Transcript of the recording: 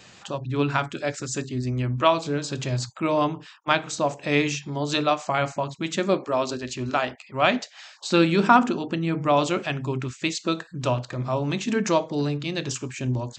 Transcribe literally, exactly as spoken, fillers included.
So you will have to access it using your browser such as Chrome, Microsoft Edge, Mozilla Firefox, whichever browser that you like, right? So you have to open your browser and go to facebook dot com. I will make sure to drop a link in the description box